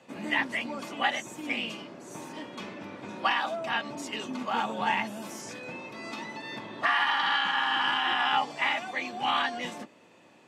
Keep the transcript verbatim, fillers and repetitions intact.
Nothing's what it seems. Welcome to Bless. How everyone is